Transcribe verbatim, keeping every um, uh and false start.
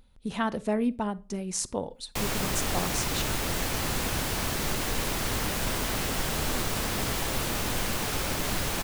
He had a very bad day's sport with the West Barsetshire.